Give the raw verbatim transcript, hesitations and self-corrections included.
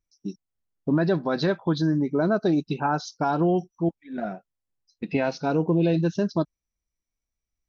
तो मैं जब वजह खोजने निकला ना, तो इतिहासकारों को मिला। इतिहासकारों को मिला इन द सेंस,